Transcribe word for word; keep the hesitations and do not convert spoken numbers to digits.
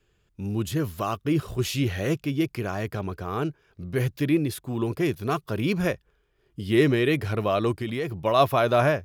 مجھے واقعی خوشی ہے کہ یہ کرایے کا مکان بہترین اسکولوں کے اتنا قریب ہے۔ یہ میرے گھر والوں کے لیے ایک بڑا فائدہ ہے۔